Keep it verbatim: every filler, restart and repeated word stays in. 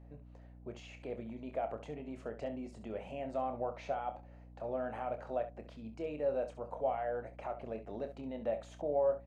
which gave a unique opportunity for attendees to do a hands-on workshop to learn how to collect the key data that's required, calculate the lifting index score,